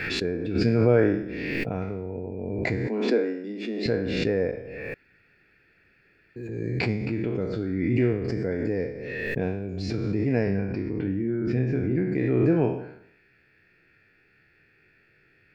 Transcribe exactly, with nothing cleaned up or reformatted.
して女性の場合あの結婚したり妊娠したりして研究とかそういう医療の世界であの持続できないなんていうことを言う先生もいるけど、でも